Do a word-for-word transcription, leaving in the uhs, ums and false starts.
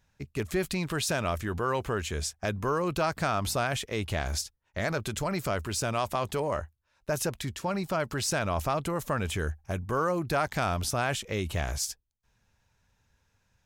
Get fifteen percent off your Burrow purchase at burrow.com slash ACAST and up to twenty-five percent off outdoor. That's up to twenty-five percent off outdoor furniture at burrow.com slash ACAST.